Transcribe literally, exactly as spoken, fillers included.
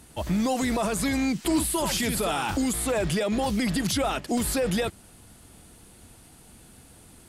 Новий магазин «Тусовщиця». Усе для модних дівчат, усе для